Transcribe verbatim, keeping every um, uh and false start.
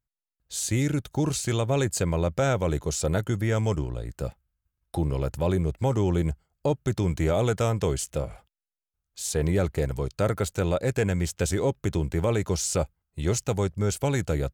Siirryt kurssilla valitsemalla päävalikossa näkyviä moduuleita. Kun olet valinnut moduulin, oppituntia aletaan toistaa. Sen jälkeen voit tarkastella etenemistä oppituntivalikossa, josta voit myös valita ja